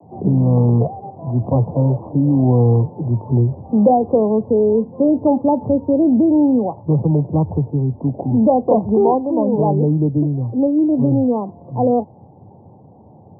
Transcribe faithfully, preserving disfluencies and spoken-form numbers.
euh, du poisson frit ou euh, du poulet. D'accord, ok. C'est ton plat préféré béninois? Non, c'est mon plat préféré tout court. D'accord, je demande mondial. Mais il est béninois. Mais il est béninois. Alors,